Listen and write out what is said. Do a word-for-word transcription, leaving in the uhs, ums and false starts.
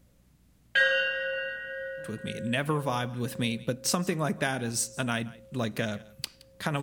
with me. It never vibed with me, but something like that is, and I like a kind of